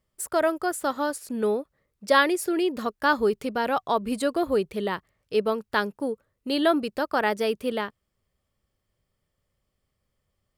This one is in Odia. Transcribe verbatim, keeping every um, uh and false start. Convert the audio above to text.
ଗଭାସ୍କରଙ୍କ ସହ ସ୍ନୋ ଜାଣିଶୁଣି ଧକ୍କା ହୋଇଥିବାର ଅଭିଯୋଗ ହୋଇଥିଲା ଏବଂ ତାଙ୍କୁ ନିଲମ୍ବିତ କରାଯାଇଥିଲା ।